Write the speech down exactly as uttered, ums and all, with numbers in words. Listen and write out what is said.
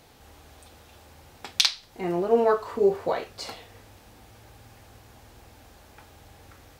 And a little more cool white.